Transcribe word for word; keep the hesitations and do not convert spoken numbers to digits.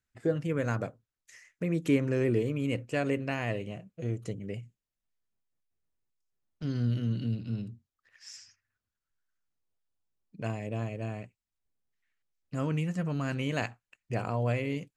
เครื่องที่เวลาแบบไม่มีเกมเลยหรือไม่มีเน็ตจะเล่นได้อะไรเงี้ยเออเจ๋งเลยอืมอืมอืมอืมได้ได้ได้งั้นวันนี้น่าจะประมาณนี้แหละเดี๋ยวเอาไว้